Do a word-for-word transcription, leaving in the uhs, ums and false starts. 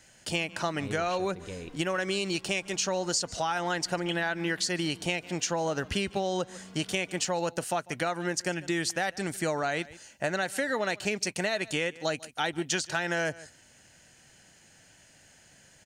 can't come and go. You know what I mean? You can't control the supply lines coming in and out of New York City. You can't control other people. You can't control what the fuck the government's going to do. So that didn't feel right. And then I figured when I came to Connecticut, like, I would just kind of